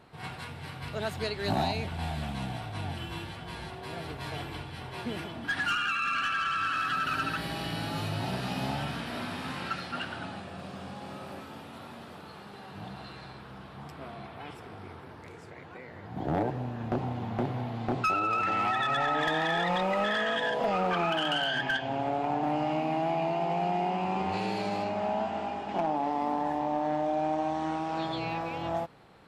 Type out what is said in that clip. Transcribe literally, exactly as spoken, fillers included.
Oh, it has to be at a green light.